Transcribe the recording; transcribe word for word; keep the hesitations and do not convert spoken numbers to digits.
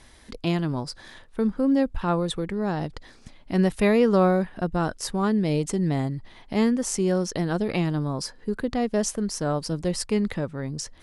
animals from whom their powers were derived, and the fairy lore about swan maids and men, and the seals and other animals who could divest themselves of their skin coverings,